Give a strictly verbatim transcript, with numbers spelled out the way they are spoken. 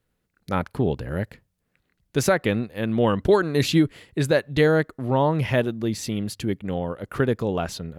Not cool, Derek. The second, and more important issue, is that Derek wrong-headedly seems to ignore a critical lesson